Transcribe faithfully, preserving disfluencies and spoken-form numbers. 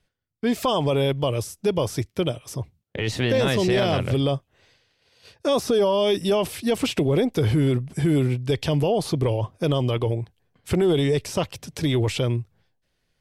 Fy fan vad det bara, det bara sitter där alltså. Är det svinnice? Det är en sån jävla... Alltså jag, jag, jag förstår inte hur, hur det kan vara så bra en andra gång. För nu är det ju exakt tre år sedan